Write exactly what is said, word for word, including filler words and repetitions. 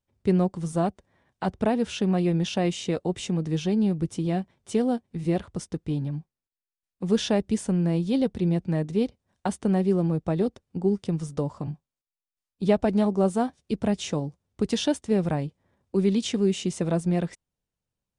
Пинок в зад, отправивший мое мешающее общему движению бытия тело вверх по ступеням. Вышеописанная еле приметная дверь остановила мой полет гулким вздохом. Я поднял глаза и прочел «Путешествие в рай», увеличивающийся в размерах